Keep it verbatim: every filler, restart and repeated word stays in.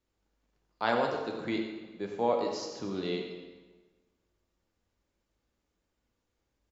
I wanted to quit before it's too late